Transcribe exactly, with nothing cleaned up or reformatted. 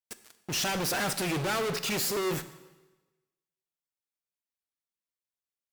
Shabbos after Yudalid Kislev,